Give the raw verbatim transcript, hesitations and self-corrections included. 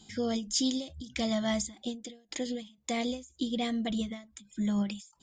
frijol, chile y calabaza, entre otros vegetales y gran variedad de flores.